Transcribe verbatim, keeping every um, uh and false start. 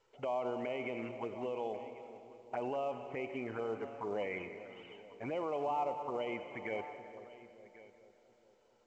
daughter Megan was little, I loved taking her to parades. And there were a lot of parades to go to.